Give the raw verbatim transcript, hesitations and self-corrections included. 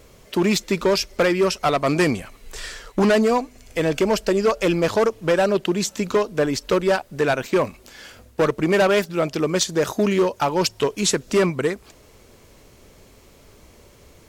turísticos previos a la pandemia. Un año en el que hemos tenido el mejor verano turístico de la historia de la región. Por primera vez durante los meses de julio, agosto y septiembre,